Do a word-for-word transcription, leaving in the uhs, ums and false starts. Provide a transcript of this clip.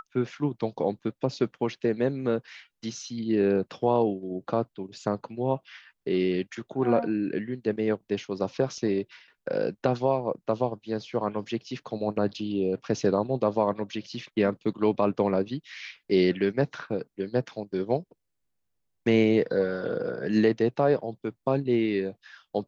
peu flou, donc on ne peut pas se projeter même euh, d'ici euh, trois ou quatre ou cinq mois. Et du coup, la- l'une des meilleures des choses à faire, c'est euh, d'avoir, d'avoir bien sûr un objectif, comme on l'a dit euh, précédemment, d'avoir un objectif qui est un peu global dans la vie et le mettre, le mettre en devant. Mais euh, les détails, on peut pas les, on